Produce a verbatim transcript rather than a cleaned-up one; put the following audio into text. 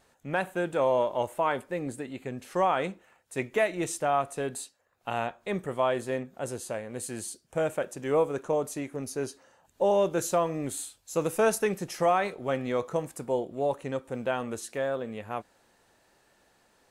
method or, or five things that you can try to get you started uh, improvising, as I say, and this is perfect to do over the chord sequences or the songs. So the first thing to try when you're comfortable walking up and down the scale and you have